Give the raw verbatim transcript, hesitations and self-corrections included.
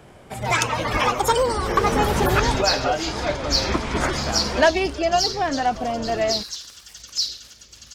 La Vicky non le puoi andare a prendere?